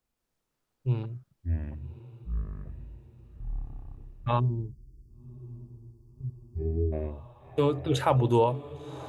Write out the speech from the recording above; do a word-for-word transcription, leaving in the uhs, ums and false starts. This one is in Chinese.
嗯，嗯，啊，都都差不多。